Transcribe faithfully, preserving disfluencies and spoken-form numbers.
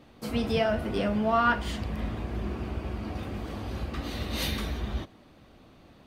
Video if you didn't watch.